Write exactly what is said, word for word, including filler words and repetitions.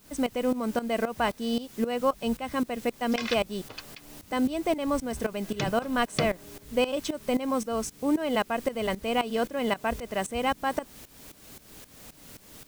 Puedes meter un montón de ropa aquí, luego encajan perfectamente allí. También tenemos nuestro ventilador Max Air. De hecho, tenemos dos, uno en la parte delantera y otro en la parte trasera. Pata